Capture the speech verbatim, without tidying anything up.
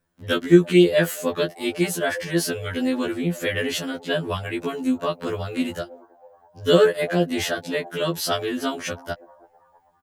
W K F फकत एकेच राष्ट्रीय संघटनेवरवीं फेडरेशनांतल्यान वांगडीपण दिवपाक परवानगी दिता. दर एका देशांतले क्लब सामील जावंक शकतात.